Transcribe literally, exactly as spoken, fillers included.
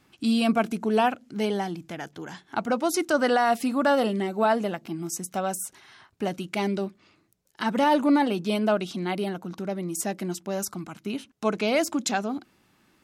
y en particular de la literatura. A propósito de la figura del nahual de la que nos estabas platicando, ¿habrá alguna leyenda originaria en la cultura benizá que nos puedas compartir? Porque he escuchado